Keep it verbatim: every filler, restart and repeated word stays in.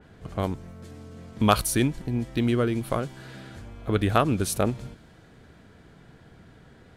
Ähm, macht Sinn in dem jeweiligen Fall. Aber die haben das dann.